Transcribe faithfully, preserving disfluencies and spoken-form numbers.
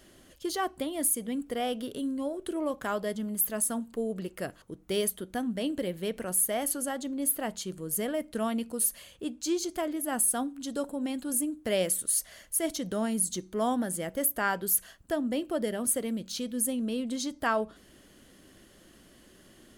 que já tenha sido entregue em outro local da administração pública. O texto também prevê processos administrativos eletrônicos e digitalização de documentos impressos. Certidões, diplomas e atestados também poderão ser emitidos em meio digital.